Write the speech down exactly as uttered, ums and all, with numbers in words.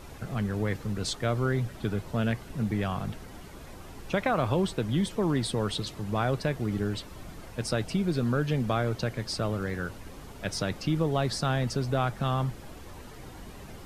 on your way from discovery to the clinic and beyond. Check out a host of useful resources for biotech leaders at Cytiva's Emerging Biotech Accelerator at cytiva life sciences dot com